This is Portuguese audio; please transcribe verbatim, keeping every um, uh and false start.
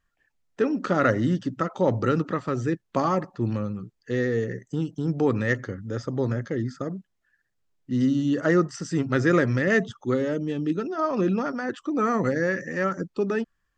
Tem um cara aí que tá cobrando pra fazer parto, mano, é, em, em boneca, dessa boneca aí, sabe? E aí eu disse assim, mas ele é médico? É a minha amiga, não, ele não é médico, não. É, é, é toda a